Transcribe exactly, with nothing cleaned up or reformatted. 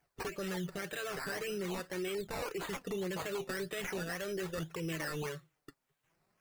que comenzó a trabajar inmediatamente y sus primeros habitantes llegaron desde el primer año.